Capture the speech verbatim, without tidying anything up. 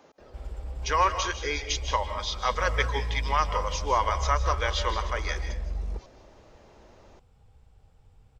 George H. Thomas avrebbe continuato la sua avanzata verso Lafayette.